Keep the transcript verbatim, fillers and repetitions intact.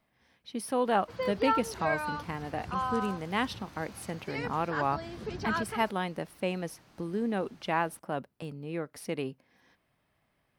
She sold out the biggest halls in Canada, including the National Arts Centre in Ottawa, and she's headlined the famous Blue Note Jazz Club in New York City.